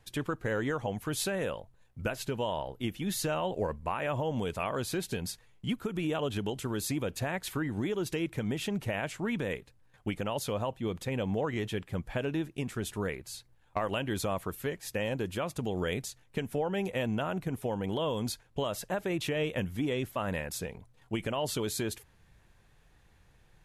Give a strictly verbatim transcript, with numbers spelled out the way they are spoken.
to prepare your home for sale. Best of all, if you sell or buy a home with our assistance, you could be eligible to receive a tax-free real estate commission cash rebate. We can also help you obtain a mortgage at competitive interest rates. Our lenders offer fixed and adjustable rates, conforming and non-conforming loans, plus F H A and V A financing. We can also assist